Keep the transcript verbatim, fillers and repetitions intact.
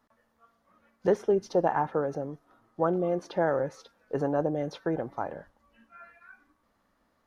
This leads to the aphorism, "One man's terrorist is another man's freedom fighter".